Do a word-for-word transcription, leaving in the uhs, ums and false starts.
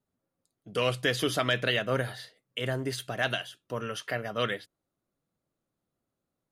Dos de sus ametralladoras eran disparadas por los cargadores.